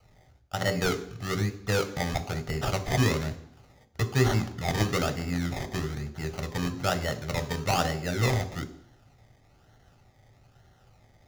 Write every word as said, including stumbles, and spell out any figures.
avrebbe diritto a una contestazione e così la regola degli illustratori che il commissario dovrebbe dare agli alloggi